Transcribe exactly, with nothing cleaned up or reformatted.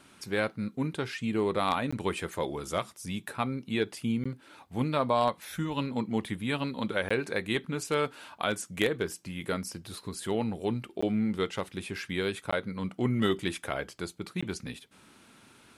werden Unterschiede oder Einbrüche verursacht. Sie kann ihr Team wunderbar führen und motivieren und erhält Ergebnisse, als gäbe es die ganze Diskussion rund um wirtschaftliche Schwierigkeiten und Unmöglichkeit des Betriebes nicht.